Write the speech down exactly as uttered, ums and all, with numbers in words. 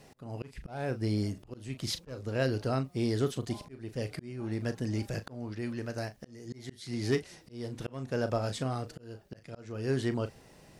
qu'on récupère des produits qui se perdraient à l'automne et les autres sont équipés pour les faire cuire ou les mettre, les faire congeler ou les mettre à, les, les utiliser. Et il y a une très bonne collaboration entre la Carotte Joyeuse et moi.